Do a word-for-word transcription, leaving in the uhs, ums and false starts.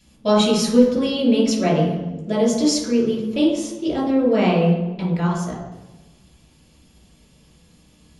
While she swiftly makes ready, let us discreetly face the other way and gossip.